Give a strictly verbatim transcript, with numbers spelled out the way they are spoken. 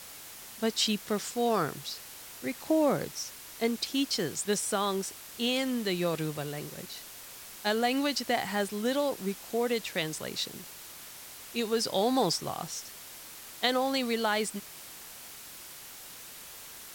but she performs, records, and teaches the songs in the Yoruba language, a language that has little recorded translation. It was almost lost, and only relies